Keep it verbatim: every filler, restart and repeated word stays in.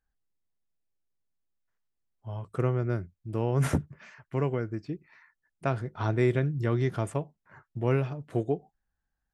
어, 그러면은 너는 뭐라고 해야 되지? 딱, 아, 내일은 여기 가서 뭘 하- 보고